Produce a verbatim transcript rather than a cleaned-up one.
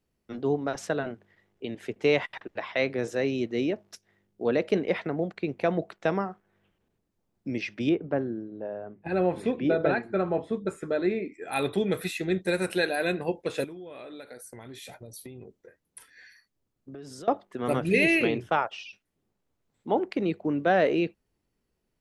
عندهم مثلا انفتاح لحاجة زي ديت، ولكن احنا ممكن كمجتمع مش بيقبل انا مش مبسوط ب- بالعكس، بيقبل. انا مبسوط، بس بقى ليه على طول ما فيش يومين ثلاثه تلاقي الاعلان هوبا شالوه، قال لك بس معلش احنا اسفين وبتاع. بالظبط، ما ما طب فيش، ما ليه؟ ينفعش. ممكن يكون بقى ايه،